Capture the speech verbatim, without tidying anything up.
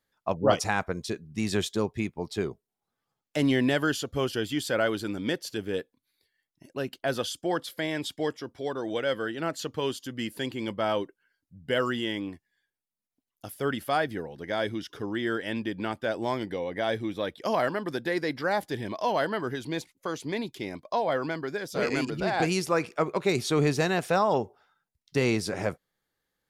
of what's right. happened to, these are still people too. And you're never supposed to, as you said, I was in the midst of it. Like as a sports fan, sports reporter, whatever, you're not supposed to be thinking about burying a thirty-five year old, a guy whose career ended not that long ago, a guy who's like, oh, I remember the day they drafted him. Oh, I remember his mis- first mini camp. Oh, I remember this. I remember he, that. But he's like, okay, so his N F L days have